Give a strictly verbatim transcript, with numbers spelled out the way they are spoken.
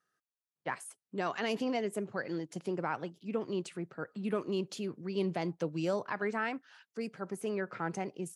Yes. No. And I think that it's important to think about, like, you don't need to repur- you don't need to reinvent the wheel every time. Repurposing your content is